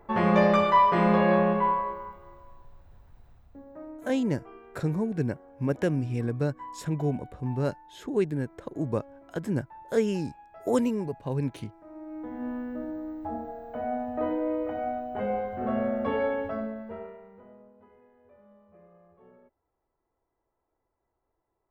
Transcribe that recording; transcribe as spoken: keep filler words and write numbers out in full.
ꯑꯩꯅ ꯈꯪꯍꯧꯗꯅ ꯃꯇꯝ ꯍꯦꯜꯂꯕ ꯁꯪꯒꯣꯝ ꯑꯐꯝꯕ ꯁꯣꯏꯗꯅ ꯊꯛꯎꯕ ꯑꯗꯨꯅ ꯑꯩ ꯑꯣꯅꯤꯡꯕ ꯐꯥꯎꯍꯟꯈꯤ꯫